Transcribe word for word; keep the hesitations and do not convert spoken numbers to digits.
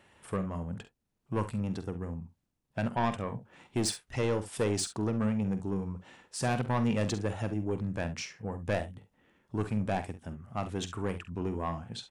for a moment, looking into the room, and Otto, his pale face glimmering in the gloom, sat upon the edge of the heavy wooden bench, or bed, looking back at them out of his great blue eyes.